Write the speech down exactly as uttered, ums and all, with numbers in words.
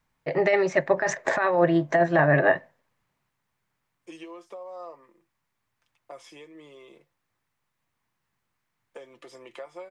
de mis épocas favoritas, la verdad. Y yo estaba mm, así en mi, en, pues en mi casa